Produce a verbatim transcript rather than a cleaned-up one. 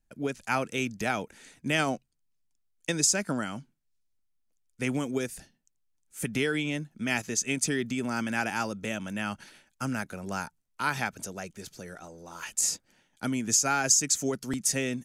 without a doubt. Now, in the second round, they went with Phidarian Mathis, interior D lineman out of Alabama. Now, I'm not going to lie. I happen to like this player a lot. I mean, the size, six four, three ten,